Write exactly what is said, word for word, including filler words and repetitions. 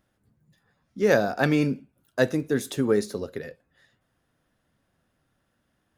Yeah, I mean, I think there's two ways to look at it.